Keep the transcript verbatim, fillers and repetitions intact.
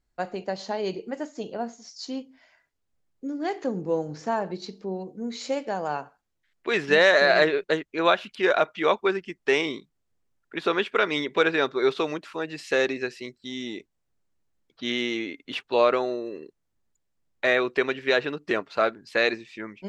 Ela tenta achar ele. Mas assim, eu assisti, não é tão bom, sabe? Tipo, não chega lá. Pois Não é, sei. a- a- eu acho que a pior coisa que tem, principalmente pra mim, por exemplo, eu sou muito fã de séries assim que que exploram é, o tema de viagem no tempo, sabe? Séries e filmes.